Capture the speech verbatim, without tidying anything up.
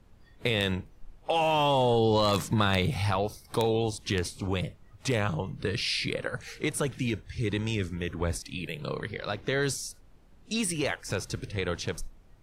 and all of my health goals just went down the shitter. It's like the epitome of Midwest eating over here. Like, there's easy access to potato chips